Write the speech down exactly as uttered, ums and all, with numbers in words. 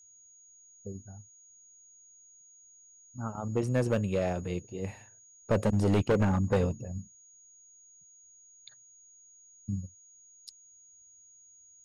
सही कहा। हाँ, बिजनेस बन गया है अब एक ये, पतंजलि के नाम पे होते हैं। हम्म,